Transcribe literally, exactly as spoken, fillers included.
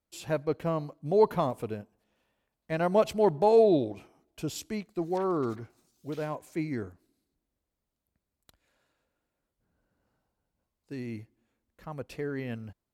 have become more confident and are much more bold to speak the word without fear. The commentarian